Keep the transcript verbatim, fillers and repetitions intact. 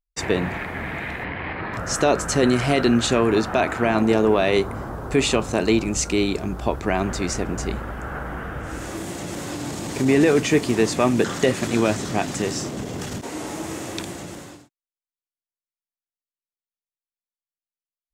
spin. Start to turn your head and shoulders back round the other way, push off that leading ski and pop round two seventy. Can be a little tricky this one, but definitely worth the practice.